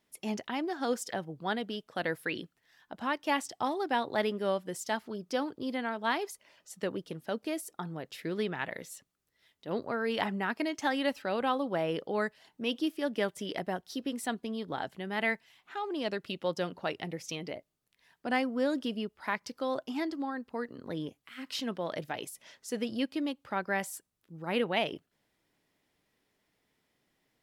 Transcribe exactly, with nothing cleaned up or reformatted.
and I'm the host of Wanna Be Clutter-Free, a podcast all about letting go of the stuff we don't need in our lives so that we can focus on what truly matters. Don't worry, I'm not going to tell you to throw it all away or make you feel guilty about keeping something you love, no matter how many other people don't quite understand it. But I will give you practical and, more importantly, actionable advice so that you can make progress right away.